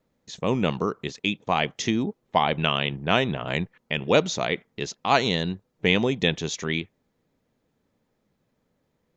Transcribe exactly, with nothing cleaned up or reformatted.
His phone number is eight five two, five nine nine nine, and website is I N family dentistry.